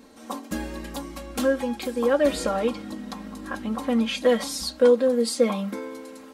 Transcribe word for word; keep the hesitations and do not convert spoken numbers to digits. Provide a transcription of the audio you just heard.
Moving to the other side, having finished this, we'll do the same.